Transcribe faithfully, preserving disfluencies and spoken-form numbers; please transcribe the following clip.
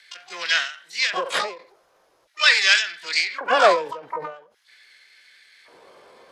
دون زيادة خير، وإذا لم تريدوا فلا يلزمكم هذا.